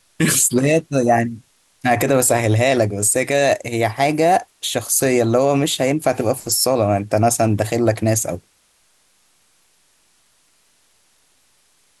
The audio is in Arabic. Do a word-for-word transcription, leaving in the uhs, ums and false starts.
اصل هي يعني انا كده بسهلها لك، بس هي كده هي حاجة شخصية، اللي هو مش هينفع تبقى في الصالة، ما انت مثلا داخل لك ناس او